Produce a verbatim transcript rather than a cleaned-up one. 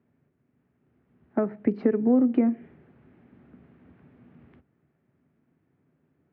А в Петербурге?